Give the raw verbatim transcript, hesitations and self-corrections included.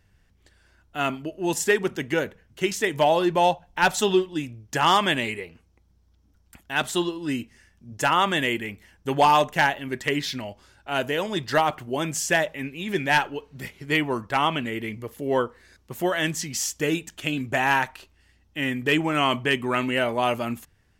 Um, we'll stay with the good. K-State volleyball, absolutely dominating. Absolutely dominating the Wildcat Invitational. Uh, they only dropped one set, and even that, they were dominating before before N C State came back, and they went on a big run. We had a lot of un-